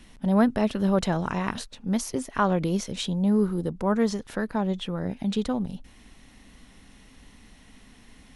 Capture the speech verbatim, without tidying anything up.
When I went back to the hotel, I asked Missus Allardyce if she knew who the boarders at Fir Cottage were, and she told me.